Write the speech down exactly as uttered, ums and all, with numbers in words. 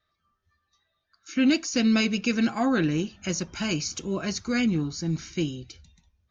Flunixin may be given orally, as a paste, or as granules in feed.